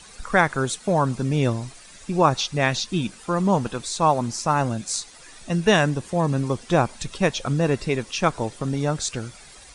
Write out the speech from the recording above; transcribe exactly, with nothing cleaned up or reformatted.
Crackers formed the meal. He watched Nash eat for a moment of solemn silence, and then the foreman looked up to catch a meditative chuckle from the youngster.